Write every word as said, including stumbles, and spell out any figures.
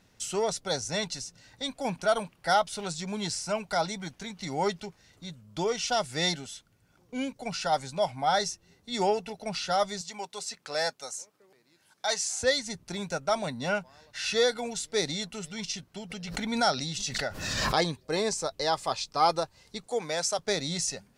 Pessoas presentes encontraram cápsulas de munição calibre trinta e oito e dois chaveiros, um com chaves normais e outro com chaves de motocicletas. Às seis e trinta da manhã, chegam os peritos do Instituto de Criminalística. A imprensa é afastada e começa a perícia.